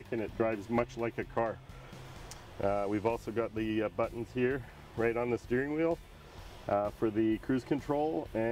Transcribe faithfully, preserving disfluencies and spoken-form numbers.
and it drives much like a car. Uh, we've also got the uh, buttons here right on the steering wheel uh, for the cruise control and